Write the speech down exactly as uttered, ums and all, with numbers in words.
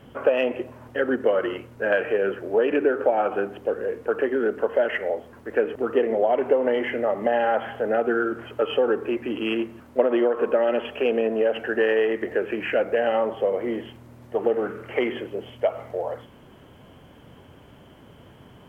Thank everybody that has raided their closets, particularly the professionals, because we're getting a lot of donation on masks and other assorted P P E. One of the orthodontists came in yesterday because he shut down, so he's delivered cases of stuff for us.